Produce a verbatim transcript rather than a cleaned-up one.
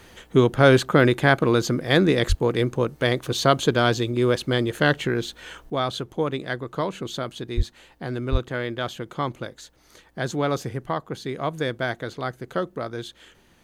who oppose crony capitalism and the Export-Import Bank for subsidizing U S manufacturers while supporting agricultural subsidies and the military-industrial complex, as well as the hypocrisy of their backers like the Koch brothers,